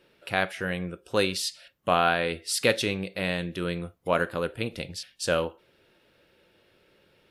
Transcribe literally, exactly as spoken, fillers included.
capturing the place by sketching and doing watercolor paintings. So